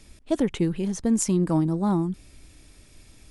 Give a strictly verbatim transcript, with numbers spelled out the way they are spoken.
Hitherto he has been seen going alone.